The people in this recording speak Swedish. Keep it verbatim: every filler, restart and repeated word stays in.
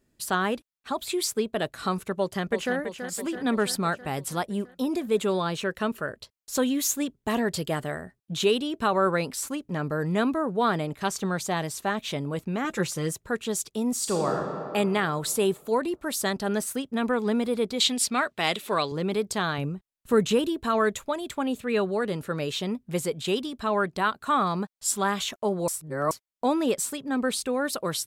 Side helps you sleep at a comfortable temperature. temperature. Sleep Number smart beds let you individualize your comfort, so you sleep better together. J D Power ranks Sleep Number number one in customer satisfaction with mattresses purchased in-store. And now save forty percent on the Sleep Number limited edition smart bed for a limited time. For J D Power twenty twenty-three award information, visit j d power dot com slash awards. Only at Sleep Number stores or